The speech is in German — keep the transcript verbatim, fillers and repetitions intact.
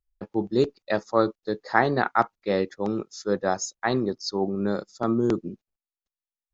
Der Republik erfolgte keine Abgeltung für das eingezogene Vermögen.